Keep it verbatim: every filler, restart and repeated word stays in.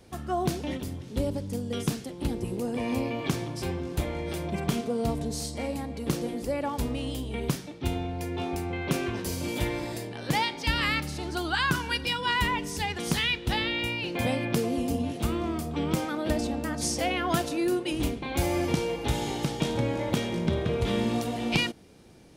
Go, never to listen to empty words. These people often say and do things they don't mean. Let your actions along with your words say the same thing, baby. Mm-mm, unless you're not saying what you mean.